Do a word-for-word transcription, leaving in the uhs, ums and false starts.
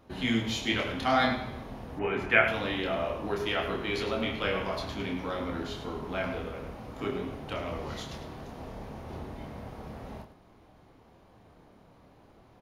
huge speed up in time was definitely uh, worth the effort because it let me play with lots of tuning parameters for Lambda that I couldn't have done otherwise.